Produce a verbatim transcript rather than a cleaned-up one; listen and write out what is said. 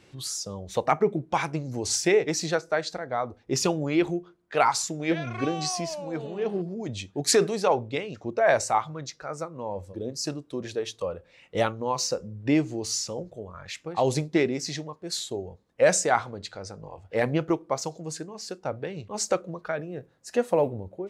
São. Só tá preocupado em você, esse já está estragado. Esse é um erro crasso, um erro grandíssimo, um erro, um erro rude. O que seduz alguém, escuta essa, arma de Casanova, grandes sedutores da história, é a nossa devoção, com aspas, aos interesses de uma pessoa. Essa é a arma de Casanova. É a minha preocupação com você. Nossa, você tá bem? Nossa, você tá com uma carinha. Você quer falar alguma coisa?